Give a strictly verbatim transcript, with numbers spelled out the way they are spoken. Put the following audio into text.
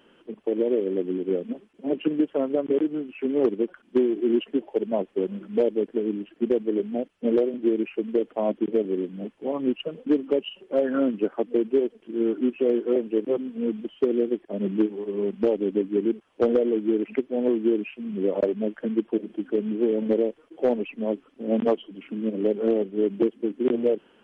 noktalara olabilir yani. Ama çünkü seneden beri biz düşünüyorduk. Bu ilişki kurmak yani. Babet'le ilişkide bulunmak, onların görüşünde, tatilde bulunmak. Onun için birkaç ay önce, hatta dört, üç ay önceden biz söyledik. Hani bu Babet'e gelip onlarla görüştük. Onların görüşünü almak, kendi politikamızı onlara konuşmak, onlar nasıl düşünüyorlar, eğer destekliyorlar.